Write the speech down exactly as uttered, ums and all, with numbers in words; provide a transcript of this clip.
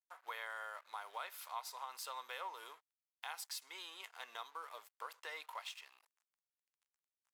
where my wife, Aslihan Selambeolu, asks me a number of birthday questions.